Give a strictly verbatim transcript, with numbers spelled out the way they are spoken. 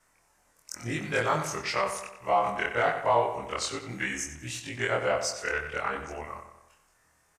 Neben der Landwirtschaft waren der Bergbau und das Hüttenwesen wichtige Erwerbsquellen der Einwohner.